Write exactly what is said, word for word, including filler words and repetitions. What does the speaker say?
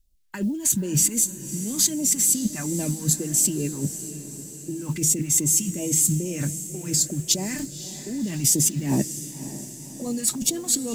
Algunas veces no se necesita una voz del cielo. Lo que se necesita es ver o escuchar una necesidad. Cuando escuchamos los